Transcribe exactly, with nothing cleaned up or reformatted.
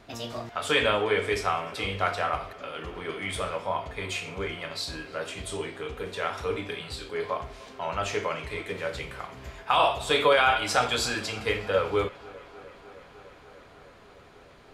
没结果啊。所以呢，我也非常建议大家啦，呃，如果有预算的话，可以请一位营养师来去做一个更加合理的饮食规划，哦，那确保你可以更加健康。好，所以各位啊，以上就是今天的 Will